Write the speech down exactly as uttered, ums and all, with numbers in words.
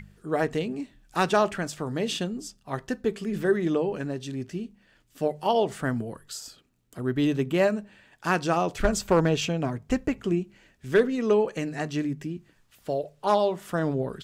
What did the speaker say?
writing, agile transformations are typically very low in agility for all frameworks. I repeat it again, agile transformations are typically very low in agility for all frameworks.